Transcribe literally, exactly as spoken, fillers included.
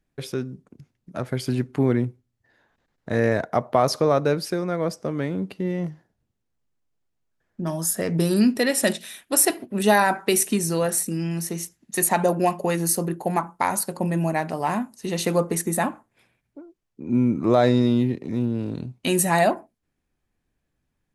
Festa, a festa de Purim. É, a Páscoa lá deve ser um negócio também que. Nossa, é bem interessante. Você já pesquisou assim, não sei se você sabe alguma coisa sobre como a Páscoa é comemorada lá? Você já chegou a pesquisar? hum, Lá em, em- Em Israel?